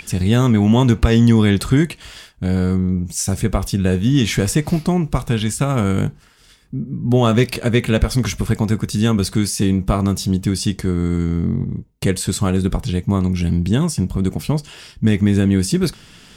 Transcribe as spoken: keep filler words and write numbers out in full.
c'est rien, mais au moins de pas ignorer le truc. Euh, ça fait partie de la vie et je suis assez content de partager ça. Euh, bon, avec avec la personne que je peux fréquenter au quotidien, parce que c'est une part d'intimité aussi que qu'elle se sent à l'aise de partager avec moi, donc j'aime bien, c'est une preuve de confiance. Mais avec mes amis aussi, parce que